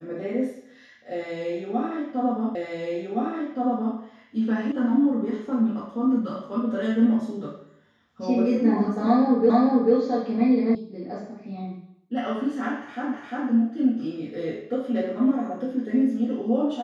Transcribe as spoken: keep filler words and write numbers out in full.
المدارس آآ يوعّي الطلبة آآ يوعّي الطلبة يفهم تنمر بيحصل من أطفال ضد أطفال بطريقة غير مقصودة، هو كتير جدًا، ده حصل التنمر بي التنمر بيوصل كمان للأسف يعني. لأ، وفي ساعات حد حد ممكن يعني آآ طفل يتنمر على طفل تاني زميله وهو مش